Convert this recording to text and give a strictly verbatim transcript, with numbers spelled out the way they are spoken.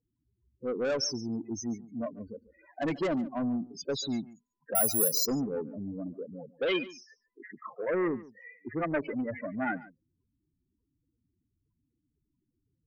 Where, where else is he, is he not going to? And again, on especially guys who are single and you want to get more dates, if you clothe, if you don't make any effort on that,